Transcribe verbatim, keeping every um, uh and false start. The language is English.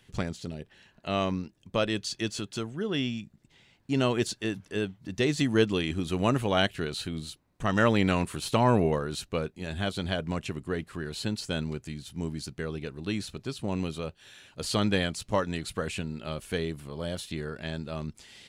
plans tonight. Um, but it's it's it's a really, you know, it's it, it, Daisy Ridley, who's a wonderful actress, who's primarily known for Star Wars, but you know, hasn't had much of a great career since then with these movies that barely get released. But this one was a, a Sundance, pardon the expression, uh, fave last year. And um,